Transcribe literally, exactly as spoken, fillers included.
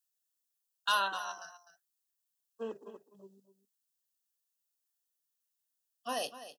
ああ、うんうんうん。はい。